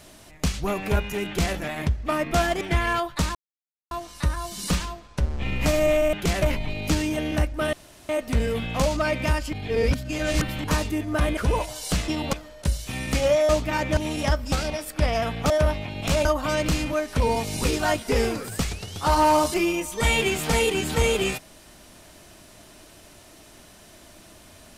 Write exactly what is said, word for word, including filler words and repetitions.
Woke up together, my buddy now. Ow, ow, ow. Hey, get it? Do you like my hairdo? Oh my gosh, I did mine. Cool. You still got me up on a scale. Oh, oh, honey, we're cool. We like dudes. All these ladies, ladies, ladies.